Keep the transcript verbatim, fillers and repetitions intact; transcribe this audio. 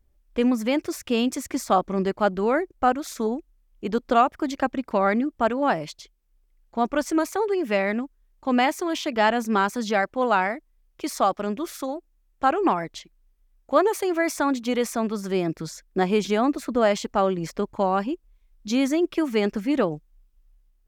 Temos ventos quentes que sopram do Equador para o sul e do Trópico de Capricórnio para o oeste. Com a aproximação do inverno, começam a chegar as massas de ar polar que sopram do sul para o norte. Quando essa inversão de direção dos ventos na região do sudoeste paulista ocorre, dizem que o vento virou.